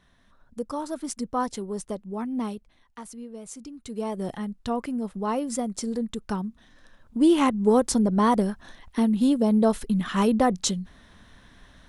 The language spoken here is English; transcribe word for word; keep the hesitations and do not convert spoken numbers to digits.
The cause of his departure was that one night, as we were sitting together and talking of wives and children to come, we had words on the matter, and he went off in high dudgeon.